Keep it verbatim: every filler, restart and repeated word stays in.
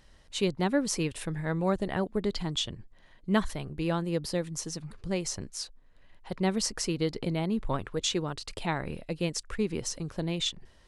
She had never received from her more than outward attention, nothing beyond the observances of complaisance, had never succeeded in any point which she wanted to carry against previous inclination.